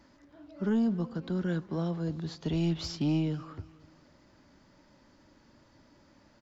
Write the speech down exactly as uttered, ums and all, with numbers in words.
Рыба, которая плавает быстрее всех.